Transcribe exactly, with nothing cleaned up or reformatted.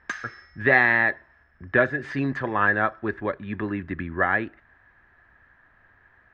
that doesn't seem to line up with what you believe to be right.